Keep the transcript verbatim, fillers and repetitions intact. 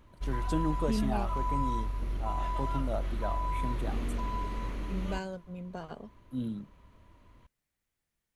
就是尊重个性啊，会跟你啊、呃、沟通的比较深这样子。明白了，明白了。嗯。